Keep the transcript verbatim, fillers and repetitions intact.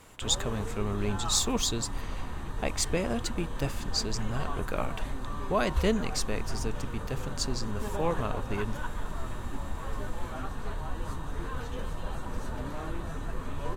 just coming from a range of sources, I expect there to be differences in that regard. What I didn't expect is there to be differences in the format of the